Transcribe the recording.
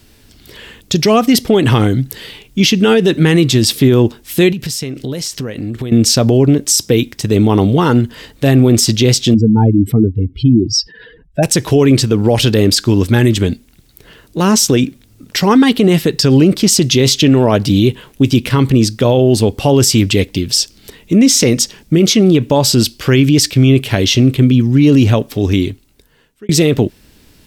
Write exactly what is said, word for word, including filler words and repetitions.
To drive this point home, you should know that managers feel thirty percent less threatened when subordinates speak to them one-on-one than when suggestions are made in front of their peers. That's according to the Rotterdam School of Management. Lastly, try and make an effort to link your suggestion or idea with your company's goals or policy objectives. In this sense, mentioning your boss's previous communication can be really helpful here. For example,